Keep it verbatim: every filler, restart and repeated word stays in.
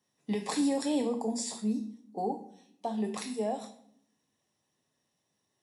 Le prieuré est reconstruit au par le prieur